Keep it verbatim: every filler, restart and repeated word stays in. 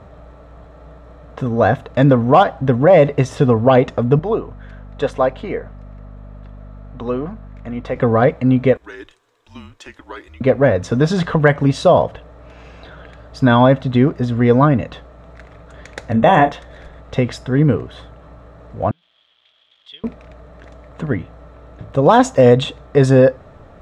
to the left, and the right, the red is to the right of the blue, just like here. Blue, and you take a right, and you get red. Blue, take a right, and you get red. So this is correctly solved. So now all I have to do is realign it, and that takes three moves. One, two, three. The last edge is a